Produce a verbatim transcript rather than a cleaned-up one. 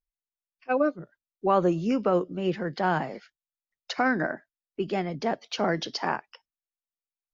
However, while the U-boat made her dive, "Turner" began a depth charge attack.